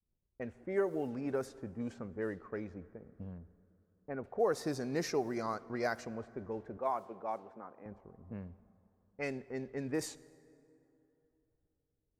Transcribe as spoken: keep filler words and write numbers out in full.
And fear will lead us to do some very crazy things. Mm. And of course, his initial rea- reaction was to go to God, but God was not answering him. Mm. And in, in this